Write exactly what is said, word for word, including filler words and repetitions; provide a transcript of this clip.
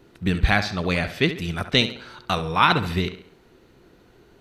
been passing away at fifty. And I think a lot of it